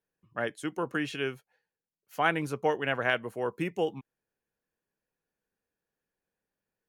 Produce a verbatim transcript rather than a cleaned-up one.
right? Super appreciative, finding support we never had before. People